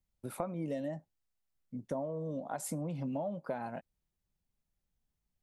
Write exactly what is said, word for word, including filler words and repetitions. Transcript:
família, né? Então, assim, um irmão, cara,